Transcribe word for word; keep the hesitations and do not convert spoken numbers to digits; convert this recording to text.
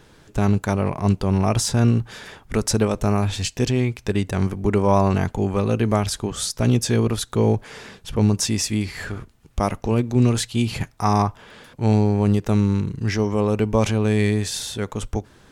Ten Karl Anton Larsen v roce devatenáct set čtyři, který tam vybudoval nějakou velrybářskou stanici obrovskou s pomocí svých pár kolegů norských a o, oni tam velrybařili jako spok-